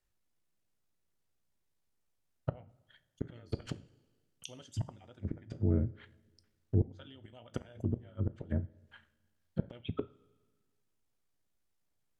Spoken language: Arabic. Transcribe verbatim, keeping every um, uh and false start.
اه. شوف زمان الفل. هو المشي بصراحه من العادات المهمه جدا و- ومسلي وبيضيع وقت معاك والدنيا زي الفل يعني. طيب.